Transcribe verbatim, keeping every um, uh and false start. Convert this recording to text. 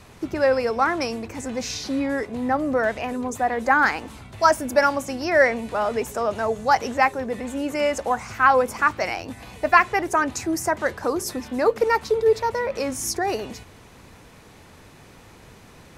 Particularly alarming because of the sheer number of animals that are dying. Plus, it's been almost a year and, well, they still don't know what exactly the disease is or how it's happening. The fact that it's on two separate coasts with no connection to each other is strange.